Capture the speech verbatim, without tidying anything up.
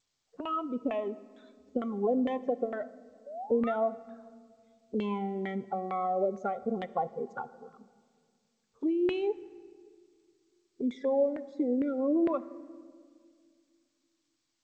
com because some Linda took our email and our website, Potomac Life Aids dot com. Please be sure to